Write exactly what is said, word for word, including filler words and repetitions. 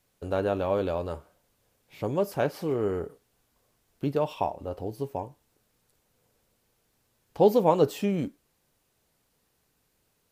跟大家聊一聊呢，什么才是比较好的投资房？投资房的区域